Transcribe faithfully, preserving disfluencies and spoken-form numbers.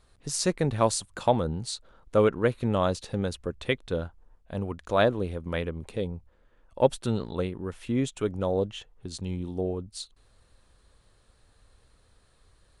His second House of Commons, though it recognised him as protector and would gladly have made him king, obstinately refused to acknowledge his new lords.